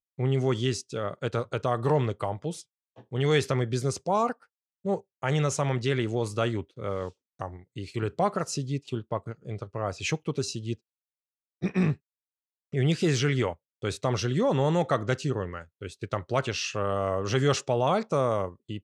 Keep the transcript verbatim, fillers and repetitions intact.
у него есть, э, это, это огромный кампус, у него есть там и бизнес-парк, ну, они на самом деле его сдают, э, там и Hewlett-Packard сидит, Hewlett-Packard Enterprise, еще кто-то сидит, и у них есть жилье. То есть там жилье, но оно как датируемое. То есть ты там платишь, э, живешь в Пало-Альто и